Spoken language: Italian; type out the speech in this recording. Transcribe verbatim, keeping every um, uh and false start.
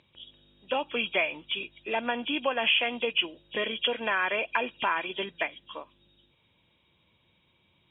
Dopo i denti, la mandibola scende giù per ritornare al pari del becco.